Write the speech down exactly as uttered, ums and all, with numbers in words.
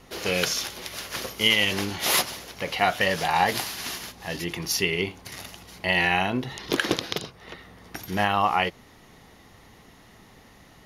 this in the cafe bag, as you can see, and now I